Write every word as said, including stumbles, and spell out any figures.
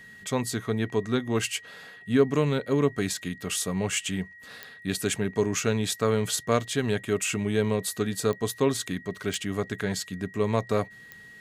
walczących o niepodległość i obronę europejskiej tożsamości. Jesteśmy poruszeni stałym wsparciem, jakie otrzymujemy od Stolicy Apostolskiej, podkreślił watykański dyplomata.